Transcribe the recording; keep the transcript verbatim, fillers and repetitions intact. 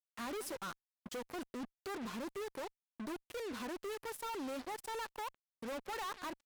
ᱟᱹᱲᱤᱥᱚᱜᱼᱟ ᱡᱚᱠᱷᱚᱱ ᱩᱛᱛᱚᱨ ᱵᱷᱟᱨᱚᱛᱤᱭᱟᱹ ᱠᱚ ᱫᱚᱠᱷᱤᱱ ᱵᱷᱟᱨᱚᱛᱤᱭᱟᱹ ᱠᱚ ᱥᱟᱶ ᱱᱮᱦᱚᱨ ᱥᱟᱞᱟᱜ ᱠᱚ ᱨᱚᱯᱚᱲᱟ ᱟᱨ